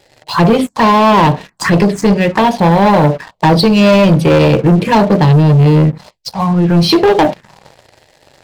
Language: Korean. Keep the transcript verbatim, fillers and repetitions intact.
바리스타 자격증을 따서 나중에 이제 은퇴하고 나면은 저 이런 시골 같은